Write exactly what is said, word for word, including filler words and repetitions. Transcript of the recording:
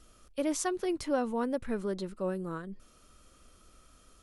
It is something to have won the privilege of going on.